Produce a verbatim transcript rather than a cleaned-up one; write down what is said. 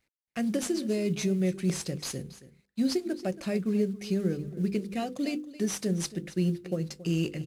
And this is where geometry steps in. Using the Pythagorean theorem, we can calculate distance between point A and